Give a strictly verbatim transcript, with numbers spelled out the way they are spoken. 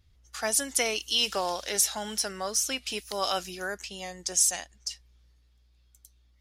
Present-day Eagle is home to mostly people of European descent.